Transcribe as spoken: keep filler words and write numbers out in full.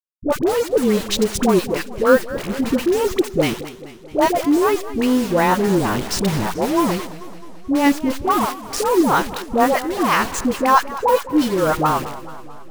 Let's reach the point that we're going to begin to think that it might be rather nice to have a life. Yes, it's not so much that it lacks without quite either of them.